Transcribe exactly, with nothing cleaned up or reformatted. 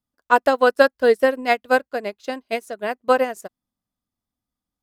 आतां वचत थंयसर नेटवर्क कनेक्शन हें सगळ्यांत बरें आसा.